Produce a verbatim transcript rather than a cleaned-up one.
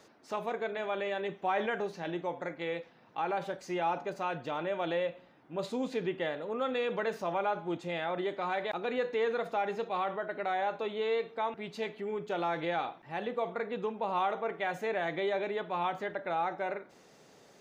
सफ़र करने वाले यानी पायलट उस हेलीकॉप्टर के आला शख्सियात के साथ जाने वाले मसूद सिद्दीकैन, उन्होंने बड़े सवालात पूछे हैं और ये कहा है कि अगर ये तेज़ रफ्तारी से पहाड़ पर टकराया तो ये कम पीछे क्यों चला गया, हेलीकॉप्टर की दुम पहाड़ पर कैसे रह गई अगर ये पहाड़ से टकरा कर